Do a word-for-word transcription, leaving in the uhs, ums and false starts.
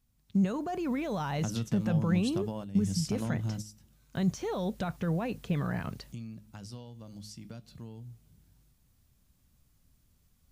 Nobody realized that the brain was different until Doctor White came around.